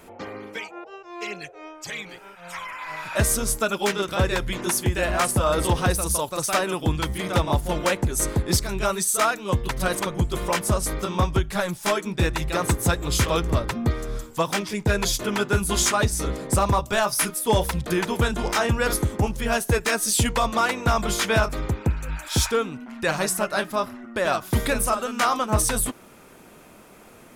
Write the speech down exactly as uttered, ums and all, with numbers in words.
Es ist deine Runde drei, der Beat ist wie der erste, also heißt das auch, dass deine Runde wieder mal von wack ist. Ich kann gar nicht sagen, ob du teils mal gute Fronts hast, denn man will keinem folgen, der die ganze Zeit nur stolpert. Warum klingt deine Stimme denn so scheiße? Sag mal, Berf, sitzt du auf dem Dildo, wenn du einrappst? Und wie heißt der, der sich über meinen Namen beschwert? Stimmt, der heißt halt einfach Berf. Du kennst alle Namen, hast ja so